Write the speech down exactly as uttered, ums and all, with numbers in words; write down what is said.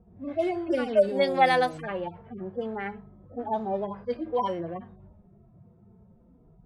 มันก็ยังมีจุดหนึ่งเวลาเราใส่อ่ะจริงๆนะมันเอามาวางได้ทุกวันเลยวะ